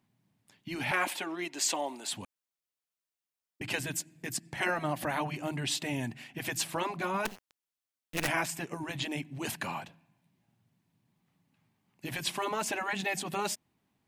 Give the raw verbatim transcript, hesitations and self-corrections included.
You have to read the psalm this way because it's it's paramount for how we understand. If it's from God, it has to originate with God. If it's from us, it originates with us.